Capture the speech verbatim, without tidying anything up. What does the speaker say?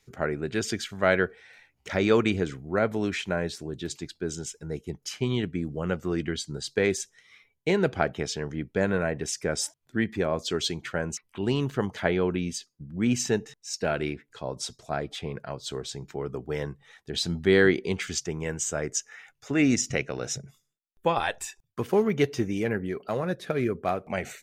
third-party logistics provider. Coyote has revolutionized the logistics business, and they continue to be one of the leaders in the space. In the podcast interview, Ben and I discussed three P L outsourcing trends gleaned from Coyote's recent study called Supply Chain Outsourcing for the Win. There's some very interesting insights. Please take a listen. But before we get to the interview, I want to tell you about my